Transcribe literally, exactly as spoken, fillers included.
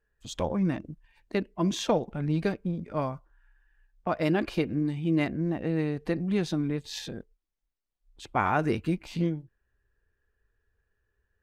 forstår hinanden. Den omsorg, der ligger i at, at anerkende hinanden, øh, den bliver sådan lidt øh, sparet væk, ikke? Mm.